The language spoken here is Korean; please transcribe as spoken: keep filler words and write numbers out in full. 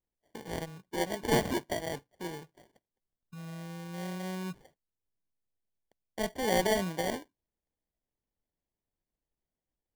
얘는 됐을 때 음, 됐을 내야 되는데